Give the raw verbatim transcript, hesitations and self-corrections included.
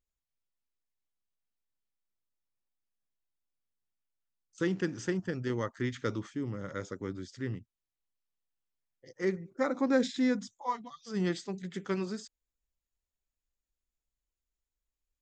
Você entende, você entendeu a crítica do filme, essa coisa do streaming? É, cara, quando eu assisti, eu disse, pô, igualzinho, eles estão criticando os streaming.